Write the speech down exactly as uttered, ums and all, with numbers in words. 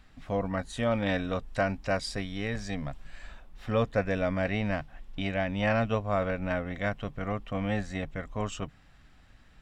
formazione l'ottantaseiesima flotta della Marina iraniana dopo aver navigato per otto mesi e percorso